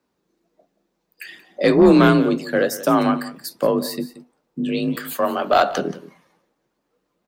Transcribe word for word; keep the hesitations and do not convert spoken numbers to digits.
A woman with her stomach exposed drinks from a bottle.